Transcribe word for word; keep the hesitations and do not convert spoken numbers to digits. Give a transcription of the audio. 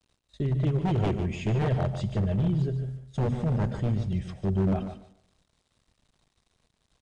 Ces théories révolutionnaires en psychanalyse sont fondatrices du Freudolard.